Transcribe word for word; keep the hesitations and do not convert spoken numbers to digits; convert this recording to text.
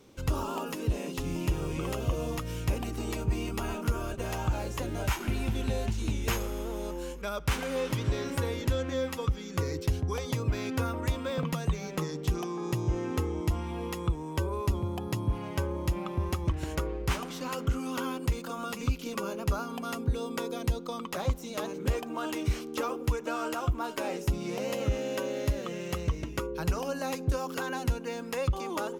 All village, yo, yo. Anything you be my brother, I send a privilege, yo. Now privilege, say you know they for village. When you make them remember lineage, yo. Young shall grow and become a big man. A bam and blow, make a no come tighty and make money. Jump with all of my guys, yeah. I know like talk and I know they make it, man.